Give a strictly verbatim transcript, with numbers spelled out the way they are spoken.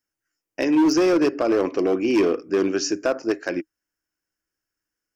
En Muzeo de Paleontologio de Universitato de Kalifornio